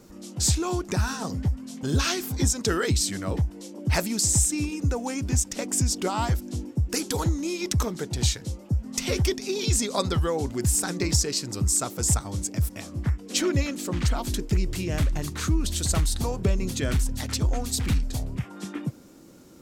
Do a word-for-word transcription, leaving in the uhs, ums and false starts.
Slow down. Life isn't a race, you know. Have you seen the way these taxis drive? They don't need competition. Take it easy on the road with Sunday sessions on Safa Sounds F M. Tune in from twelve to three p.m. and cruise to some slow-burning gems at your own speed.